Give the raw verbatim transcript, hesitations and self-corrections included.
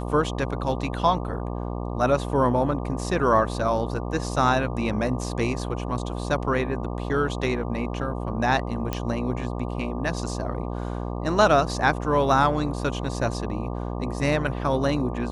first difficulty conquered, let us for a moment consider ourselves at this side of the immense space which must have separated the pure state of nature from that in which languages became necessary, and let us, after allowing such necessity, examine how languages